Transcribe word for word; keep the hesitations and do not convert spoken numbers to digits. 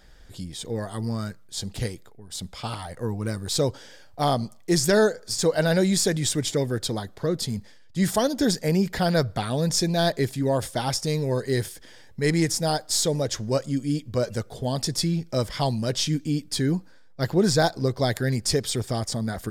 cookies, or I want some cake or some pie or whatever. So um, is there, so, and I know you said you switched over to like protein. Do you find that there's any kind of balance in that if you are fasting, or if maybe it's not so much what you eat, but the quantity of how much you eat too? Like, what does that look like, or any tips or thoughts on that for